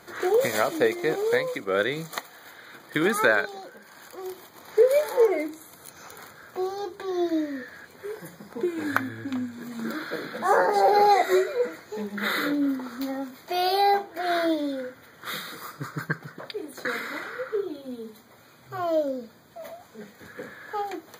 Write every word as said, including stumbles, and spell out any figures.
Here, I'll take it. Thank you, buddy. Who is that? Who is this? Baby. Baby. It's your baby. Hey. Hey.